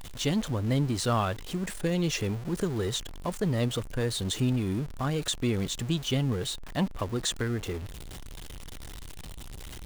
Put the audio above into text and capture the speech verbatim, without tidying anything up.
The gentleman then desired he would furnish him with a list of the names of persons he knew by experience to be generous and public-spirited.